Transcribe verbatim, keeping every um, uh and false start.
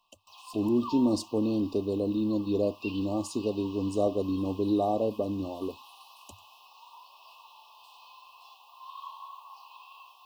Fu l'ultimo esponente della linea diretta e dinastica dei Gonzaga di Novellara e Bagnolo.